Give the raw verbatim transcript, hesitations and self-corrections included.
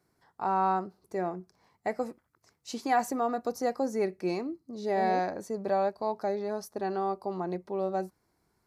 A tyjo, jako všichni asi máme pocit jako z Jirky, že mm. si bral jako každého stranu jako manipulovat.